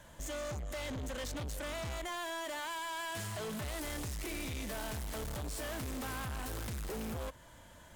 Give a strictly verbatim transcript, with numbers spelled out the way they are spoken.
Se el temps no ens frenarà, el vent ens crida, el temps se'n va.